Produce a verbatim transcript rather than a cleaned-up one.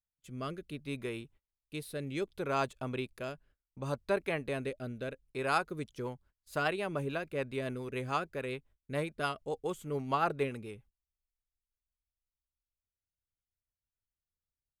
'ਚ ਮੰਗ ਕੀਤੀ ਗਈ ਕਿ ਸੰਯੁਕਤ ਰਾਜ ਅਮਰੀਕਾ ਬਹੱਤਰ ਘੰਟਿਆਂ ਦੇ ਅੰਦਰ ਇਰਾਕ ਵਿੱਚੋਂ ਸਾਰੀਆਂ ਮਹਿਲਾ ਕੈਦੀਆਂ ਨੂੰ ਰਿਹਾਅ ਕਰੇ ਨਹੀਂ ਤਾਂ ਉਹ ਉਸ ਨੂੰ ਮਾਰ ਦੇਣਗੇ।